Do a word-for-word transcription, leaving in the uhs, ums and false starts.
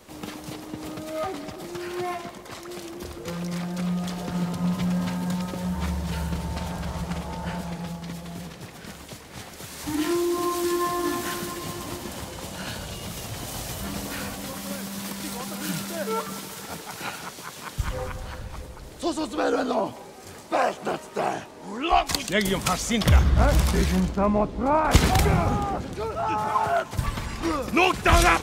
Sosotsvereno! Päästät sitä! Legion har sinta! Äkkikin samot rai! Lukta up!